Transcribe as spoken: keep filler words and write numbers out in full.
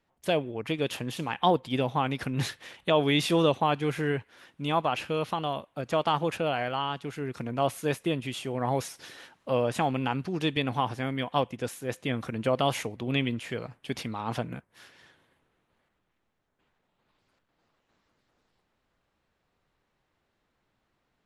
在我这个城市买奥迪的话，你可能要维修的话，就是你要把车放到呃叫大货车来拉，就是可能到 四 S 店去修，然后呃像我们南部这边的话，好像又没有奥迪的 四 S 店，可能就要到首都那边去了，就挺麻烦的。